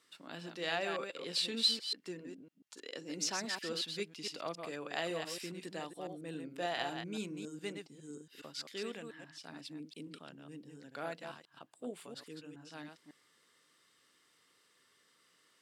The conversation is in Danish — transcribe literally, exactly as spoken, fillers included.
Altså det er jo, jeg synes, det, en sangskrivers vigtigste opgave er jo at finde det der rum mellem, hvad er min nødvendighed for at skrive den her sang, altså min indre nødvendighed, der gør, at jeg har brug for at skrive den her sang.